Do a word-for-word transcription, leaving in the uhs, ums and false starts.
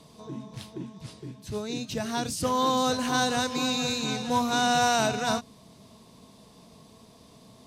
تویی که هر سال حرمی محرم